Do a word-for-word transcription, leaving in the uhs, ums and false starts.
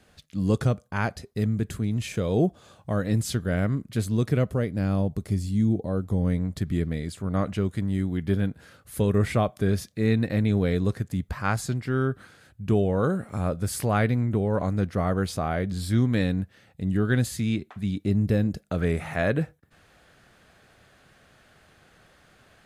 look up at In Between Show, our Instagram. Just look it up right now because you are going to be amazed. We're not joking you. We didn't Photoshop this in any way. Look at the passenger door, uh, the sliding door on the driver's side. Zoom in and you're going to see the indent of a head.